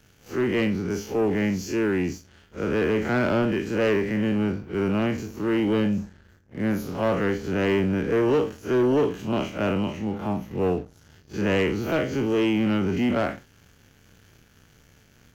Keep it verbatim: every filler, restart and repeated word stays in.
three games of this four-game series. Uh, they they kind of earned it today. They came in with, with a nine to three win against the Padres today, and they looked they looked much better, much more comfortable today. It was effectively, you know, the D-back